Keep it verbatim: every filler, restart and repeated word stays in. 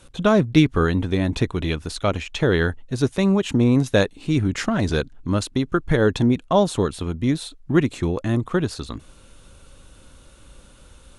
To dive deeper into the antiquity of the Scottish Terrier is a thing which means that he who tries it must be prepared to meet all sorts of abuse, ridicule, and criticism.